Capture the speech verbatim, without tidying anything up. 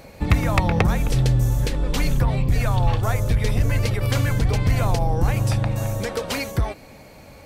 Be all right. We gon' be all right. Do you hear me? Do you feel me? We gon' be all right. Nigga, we gon'